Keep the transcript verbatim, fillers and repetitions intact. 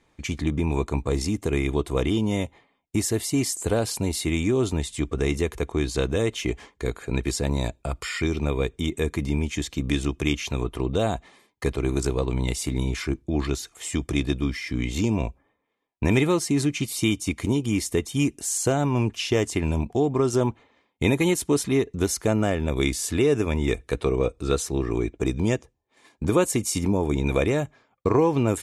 учить любимого композитора и его творения, и со всей страстной серьезностью, подойдя к такой задаче, как написание обширного и академически безупречного труда, который вызывал у меня сильнейший ужас всю предыдущую зиму, намеревался изучить все эти книги и статьи самым тщательным образом, и, наконец, после досконального исследования, которого заслуживает предмет, двадцать седьмого января ровно в